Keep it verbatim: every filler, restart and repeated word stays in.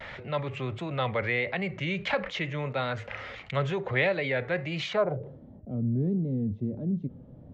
number two two number ani di cap chejung da ngaju khoya la ya da di shar mene je ani